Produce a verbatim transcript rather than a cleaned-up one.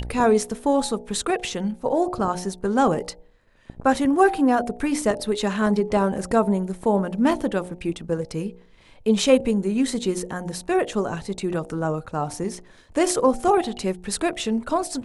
carries the force of prescription for all classes below it. But in working out the precepts which are handed down as governing the form and method of reputability, in shaping the usages and the spiritual attitude of the lower classes, this authoritative prescription constantly